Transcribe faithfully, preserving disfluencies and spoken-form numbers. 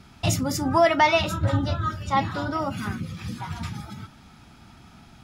Subuh-subuh dia balik sepuluh ringgit satu tu. Ha.